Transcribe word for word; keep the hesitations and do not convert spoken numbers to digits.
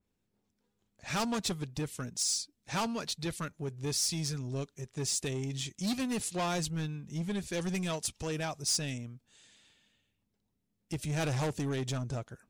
how much of a difference, how much different would this season look at this stage, even if Wiseman, even if everything else played out the same, if you had a healthy Ray John Tucker?